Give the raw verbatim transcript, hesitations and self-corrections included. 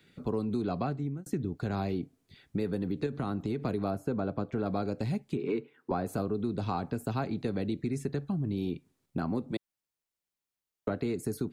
පොරොන්දු ලබා දීම සිදු කරයි. මේ වන විට ප්‍රාන්තයේ පරිවාස බලපත්‍ර ලබාගත හැක්කේ වයස අවුරුදු දහඅට සහ ඊට වැඩි පිරිසට පමණි. නමුත් රටේ සෙසු